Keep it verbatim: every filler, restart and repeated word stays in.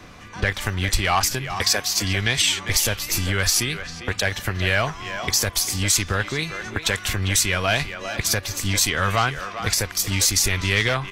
Rejected from U T Austin, accepts to UMich, accepts to U S C, rejected from Yale, accepts to U C Berkeley, rejected from U C L A, accepted to U C Irvine, accepted to U C San Diego,